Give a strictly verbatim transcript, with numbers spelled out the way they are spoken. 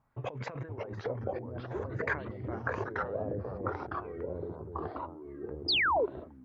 Pontadillais o'r chwaith cae bach.